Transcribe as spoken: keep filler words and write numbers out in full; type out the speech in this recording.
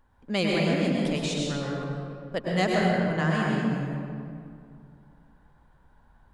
May rain in Acacia Road, but never when I am.